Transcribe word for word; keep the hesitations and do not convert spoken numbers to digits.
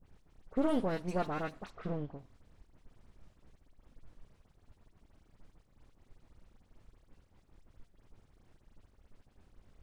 그런 거야. 네가 말한 딱 그런 거.